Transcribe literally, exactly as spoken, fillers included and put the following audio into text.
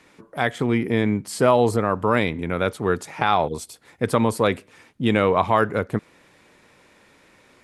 actually in cells in our brain. You know, that's where it's housed. It's almost like, you know, a hard a